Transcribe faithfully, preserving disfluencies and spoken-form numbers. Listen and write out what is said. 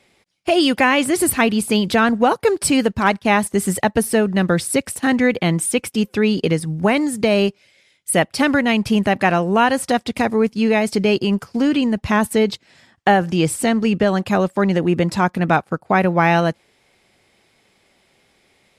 Hey, you guys, this is Heidi Saint John. Welcome to the podcast. This is episode number six hundred sixty-three. It is Wednesday, September nineteenth. I've got a lot of stuff to cover with you guys today, including the passage of the Assembly bill in California that we've been talking about for quite a while.